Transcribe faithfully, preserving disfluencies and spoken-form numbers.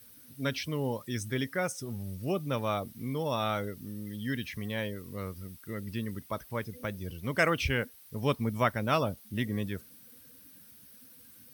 Начну издалека, с вводного, ну, а, м, Юрич меня и, э, г где-нибудь подхватит, поддержит. Ну, короче, вот мы, два канала: Лига Медиаф